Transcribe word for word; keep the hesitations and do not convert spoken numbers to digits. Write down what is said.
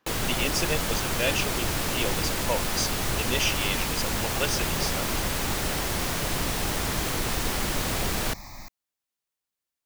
The incident was eventually revealed as a hoax, initiated as a publicity stunt.